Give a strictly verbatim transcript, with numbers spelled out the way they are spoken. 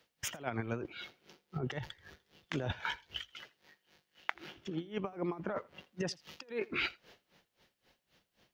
സ്ഥലമാണുള്ളത്. Okay, അല്ല ഈ ഭാഗം മാത്രം ജസ്റ്റ് ഒരു